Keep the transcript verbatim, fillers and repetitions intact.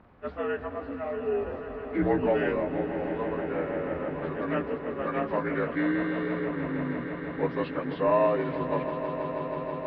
Questa è capacità di molto comoda, molto comoda perquè tenim família aquí, pots descansar i disfrutar.